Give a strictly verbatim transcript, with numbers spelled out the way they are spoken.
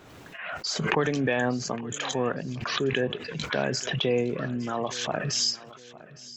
Supporting bands on the tour included It Dies Today and Malefice.